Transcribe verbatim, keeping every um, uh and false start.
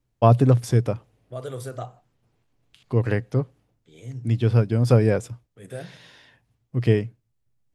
Battle of Z. Battle of Z. Correcto. Bien. Ni yo, sa- yo no sabía eso. ¿Viste? Ok.